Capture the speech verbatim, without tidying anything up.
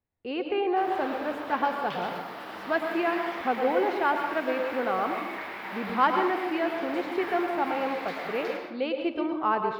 एतेन सन्त्रस्तः सः स्वस्य खगोलशास्त्रवेतॄणां विभाजनस्य सुनिश्चितं समयं पत्रे लेखितुम् आदिशत्।